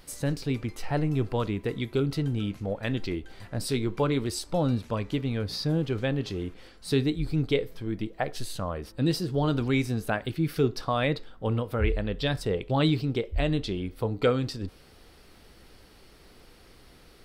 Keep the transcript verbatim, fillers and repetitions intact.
essentially be telling your body that you're going to need more energy, and so your body responds by giving you a surge of energy so that you can get through the exercise. And this is one of the reasons that if you feel tired or not very energetic, why you can get energy from going to the